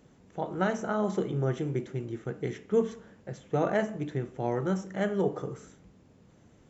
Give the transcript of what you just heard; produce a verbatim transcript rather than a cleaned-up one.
fault lines are also emerging between different age groups as well as between foreigners and locals